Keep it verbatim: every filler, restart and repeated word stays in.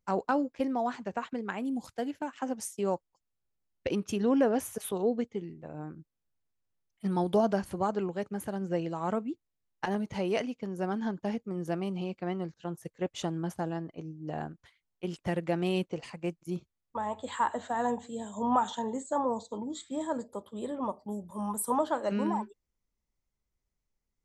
او او كلمه واحده تحمل معاني مختلفه حسب السياق. فانتي لولا بس صعوبه ال- الموضوع ده في بعض اللغات مثلا زي العربي، انا متهيألي كان زمانها انتهت من زمان. هي كمان الترانسكريبشن مثلا، ال- الترجمات، الحاجات دي. معاكي حق فعلا فيها، هم عشان لسه ما وصلوش فيها للتطوير المطلوب، هم بس هم شغالين امم عليه.